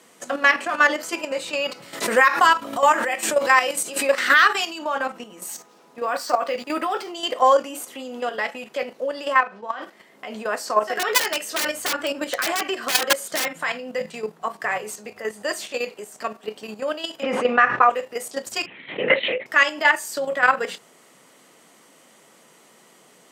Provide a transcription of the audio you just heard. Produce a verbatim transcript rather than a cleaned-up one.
a matte Rama lipstick in the shade Wrap Up or Retro, guys. If you have any one of these, you are sorted. You don't need all these three in your life. You can only have one and you are sorted. So coming to the next one is something which I had the hardest time finding the dupe of, guys, because this shade is completely unique. It is a MAC Powder Paste lipstick in the shade Kinda Soda, which